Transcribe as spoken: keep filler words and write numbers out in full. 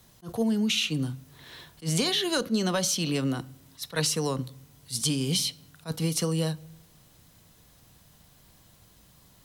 Знакомый мужчина. «Здесь живет Нина Васильевна?» – спросил он. «Здесь», – ответил я.